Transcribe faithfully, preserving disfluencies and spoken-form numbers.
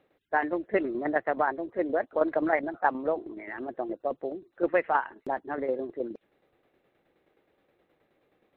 การลงทุนเงินรัฐบาลลงทุนเบิดผลกำไรมันต่ำลงนี่นะมันต้องปรับปรุงคือไฟฟ้ารัฐเฮาเลยลงทุน